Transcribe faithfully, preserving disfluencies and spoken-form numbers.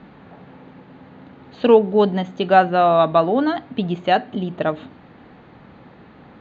срок годности газового баллона пятьдесят литров.